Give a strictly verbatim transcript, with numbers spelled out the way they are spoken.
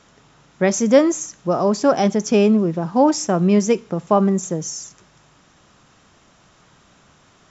Residents were also entertained with a host of music performances